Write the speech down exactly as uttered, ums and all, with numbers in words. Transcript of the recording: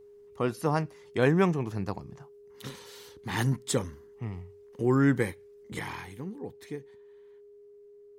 벌써 한 열 명 정도 된다고 합니다. 만점, 음. 올백, 야 이런 걸 어떻게